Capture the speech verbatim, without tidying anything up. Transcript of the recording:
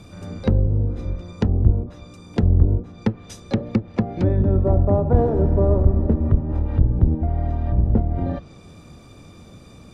Mais ne va pas vers le port.